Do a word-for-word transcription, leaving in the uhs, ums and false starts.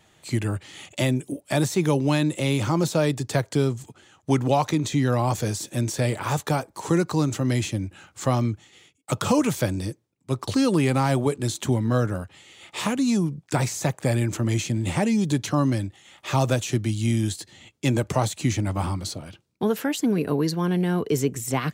And Adesigo, when a homicide detective would walk into your office and say, I've got critical information from a co-defendant, but clearly an eyewitness to a murder, how do you dissect that information? And how do you determine how that should be used in the prosecution of a homicide? Well, the first thing we always want to know is exactly